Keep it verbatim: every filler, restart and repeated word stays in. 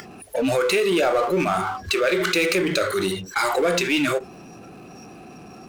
omu hoteri yabaguma tibari kuteeka ebitakuri ahakuba tibiineho